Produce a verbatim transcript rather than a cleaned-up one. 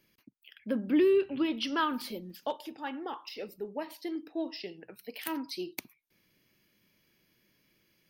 The Blue Ridge Mountains occupy much of the western portion of the county.